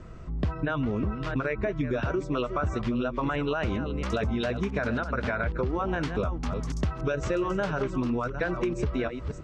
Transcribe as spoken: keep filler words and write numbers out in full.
Namun, mereka juga harus melepas sejumlah pemain lain, lagi-lagi karena perkara keuangan klub. Barcelona harus menguatkan tim setiap